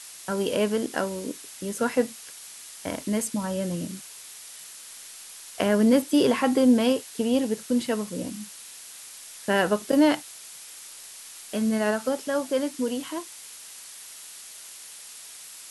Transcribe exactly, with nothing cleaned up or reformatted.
او يقابل او يصاحب آه، ناس معينة يعني. آه، والناس دي الى حد ما كبير بتكون شبهه يعني. فبقتنع ان العلاقات لو كانت مريحة